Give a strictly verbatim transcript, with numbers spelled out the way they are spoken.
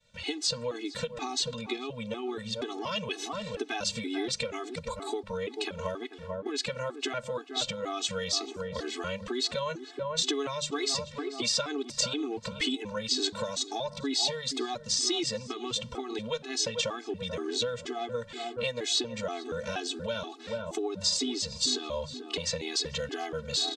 hints of where he could possibly go. We know where he's been aligned with the past few years. Kevin Harvick Incorporated, Kevin Harvick. Where does Kevin Harvick drive for? Stewart-Haas Racing. Where's Ryan Preece going? Stewart-Haas Racing. He signed with the team and will compete in races across all three series throughout the season, but most importantly with S H R, he'll be their reserve driver and their sim driver as well for the season. So, in case any S H R driver misses